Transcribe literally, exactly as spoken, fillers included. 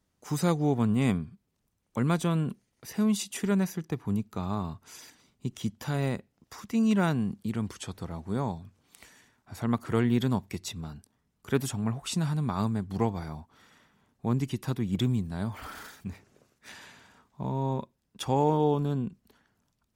구사구오 번님, 얼마 전 세훈씨 출연했을 때 보니까 이 기타에 푸딩이란 이름 붙였더라고요. 아, 설마 그럴 일은 없겠지만 그래도 정말 혹시나 하는 마음에 물어봐요. 원디 기타도 이름이 있나요? 네. 어, 저는